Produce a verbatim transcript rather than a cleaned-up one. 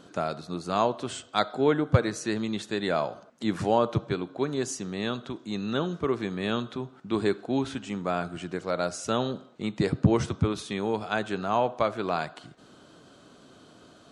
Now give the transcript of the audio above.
Nos autos, acolho o parecer ministerial e voto pelo conhecimento e não provimento do recurso de embargo de declaração interposto pelo senhor Adinal Pavilac.